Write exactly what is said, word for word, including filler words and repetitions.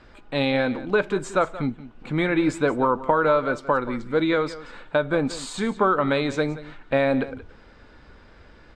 and lifted stuff com communities that we're a part of as part of these videos have been super amazing, and